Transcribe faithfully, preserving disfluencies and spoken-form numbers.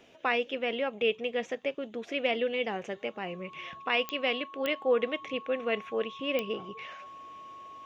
पाई की value update नहीं कर सकते, कोई दूसरी वैल्यू नहीं डाल सकते पाई में। पाई की वैल्यू पूरे कोड में थ्री पॉइंट वन फोर ही रहेगी।